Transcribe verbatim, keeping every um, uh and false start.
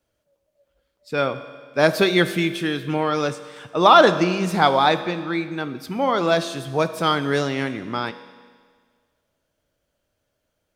So that's what your future is more or less. A lot of these, how I've been reading them, it's more or less just what's on really on your mind.